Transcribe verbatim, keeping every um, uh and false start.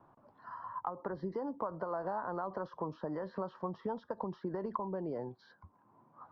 El president pot delegar en altres consellers les funcions que consideri convenients.